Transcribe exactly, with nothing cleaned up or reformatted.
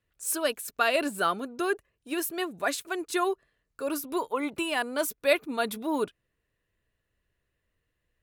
سُہ ایکسپایر زامُت دۄد یُس مےٚ وشفن چیوٚو کوٚرُس بہٕ الٹی اننس پیٹھ مجبور۔